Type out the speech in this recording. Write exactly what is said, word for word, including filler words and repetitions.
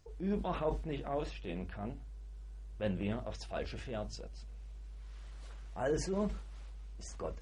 überhaupt nicht ausstehen kann, wenn wir aufs falsche Pferd setzen. Also ist Gott